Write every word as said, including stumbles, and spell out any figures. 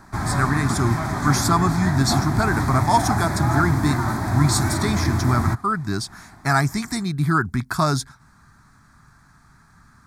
Every day. So for some of you, this is repetitive, but I've also got some very big recent stations who haven't heard this, and I think they need to hear it because